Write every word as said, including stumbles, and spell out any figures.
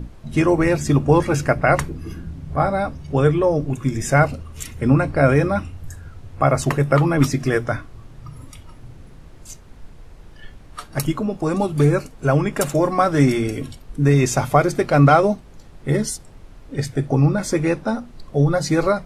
quiero ver si lo puedo rescatar para poderlo utilizar en una cadena para sujetar una bicicleta. Aquí, como podemos ver, la única forma de, de zafar este candado es este, con una cegueta o una sierra